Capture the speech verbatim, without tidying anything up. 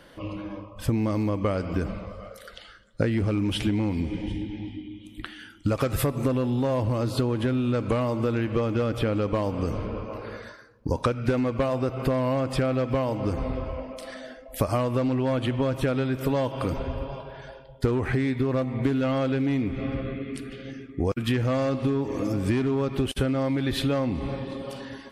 ثم أما بعد، أيها المسلمون، لقد فضل الله عز وجل بعض العبادات على بعض، وقدم بعض الطاعات على بعض، فأعظم الواجبات على الإطلاق توحيد رب العالمين، والجهاد ذروة سنام الإسلام،